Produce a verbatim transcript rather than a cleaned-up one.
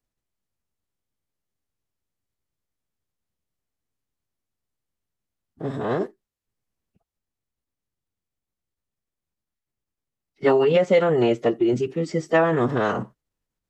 Ajá. Le voy a ser honesta, al principio sí estaba enojado.